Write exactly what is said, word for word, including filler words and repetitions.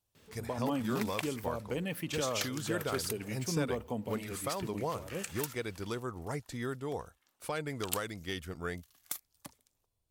Ba mai mult, el va beneficia de acest serviciu nu doar companiile distribuitoare. You'll get it delivered right to your door. Finding the right engagement ring